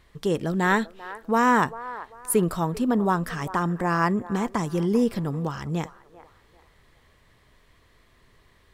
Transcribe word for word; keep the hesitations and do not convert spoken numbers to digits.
สังเกตแล้วนะว่าสิ่งของที่มันวางขายตามร้านแม้แต่เยลลี่ขนมหวานเนี่ย